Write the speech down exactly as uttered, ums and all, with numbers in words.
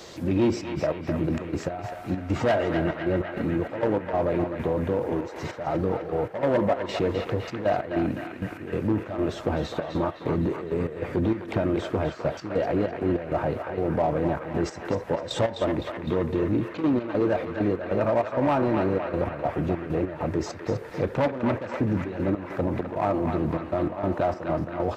dhegeysigiisa u dambeeysa difaacina iyada iyo qolo walba ay doodo oo istifaacdo oo qolo walba ay sheegto sida ay dhulkan la isku haysto ama xuduudkan la isku haysto sida ay ay leedahay qolo walba ay cadaysto oo soo bandhigto doodeedii Kenya ayada xuduudeeda laga rabo Soomaaliya ayada laga rabo xuduudeeda cadaysto ee problem markaas ka dibadana maxkamadda go'aan u diri doontaan go'aankaasna